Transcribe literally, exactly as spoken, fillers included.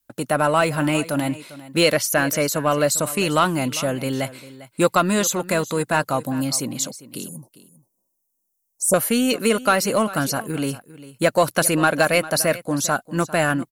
pitävä laiha neitonen vieressään seisovalle Sophie Langenschildille, joka myös lukeutui pääkaupungin sinisukkiin. Sophie vilkaisi olkansa yli ja kohtasi Margareta serkkunsa nopean